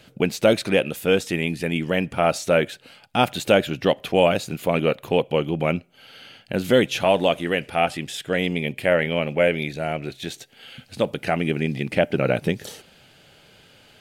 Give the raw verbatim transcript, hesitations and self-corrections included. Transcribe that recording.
when Stokes got out in the first innings and he ran past Stokes after Stokes was dropped twice and finally got caught by a good one. And it was very childlike. He ran past him screaming and carrying on and waving his arms. It's just, it's not becoming of an Indian captain, I don't think.